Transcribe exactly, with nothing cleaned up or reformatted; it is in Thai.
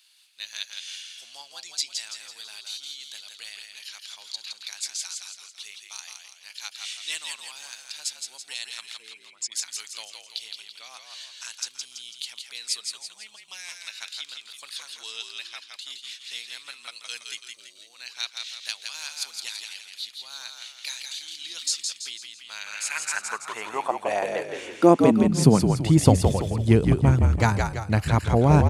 นะฮะผมมองว่าจริงๆแล้วเนี่ยเวลาที่แต่ละแบรนด์นะครับเขาจะทำการสื่อสารผ่านบทเพลงไปนะครับแน่นอนว่าถ้าสมมติว่าแบรนด์ทำเพลงออกมาสื่อสารโดยตรงโอเคมันก็อาจจะมีแคมเปญส่วนน้อยมากๆนะครับที่มันค่อนข้างเวิร์กนะครับที่เพลงนั้นมันบังเอิญติดหูนะครับแต่ว่าส่วนใหญ่ผมคิดว่าการที่เลือกศิลปินมาสร้างสรรค์บทเพลงร่วมกับแบรนด์เนี่ยก็เป็นส่วนที่ส่งผลเยอะมากๆเหมือนกันนะครับเพราะว่า